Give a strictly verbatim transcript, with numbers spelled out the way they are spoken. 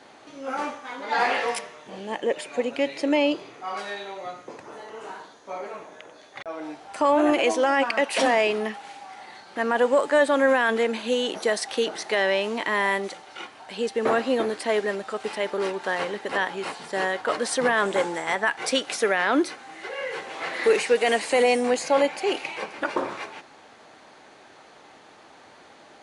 And that looks pretty good to me. Kong is like a train. No matter what goes on around him, he just keeps going, and he's been working on the table and the coffee table all day. Look at that, he's uh, got the surround in there, that teak surround, which we're going to fill in with solid teak.